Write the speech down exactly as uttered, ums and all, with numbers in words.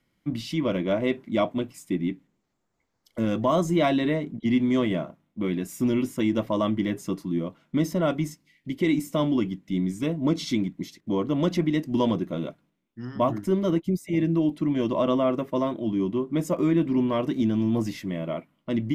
bir şey var aga. Hep yapmak istediğim. Ee, bazı yerlere girilmiyor ya. Böyle sınırlı sayıda falan bilet satılıyor. Mesela biz bir kere İstanbul'a gittiğimizde maç için gitmiştik bu arada. Maça bilet bulamadık aga. Hmm. Baktığımda da kimse yerinde oturmuyordu. Aralarda falan oluyordu. Mesela öyle durumlarda inanılmaz işime yarar. Hani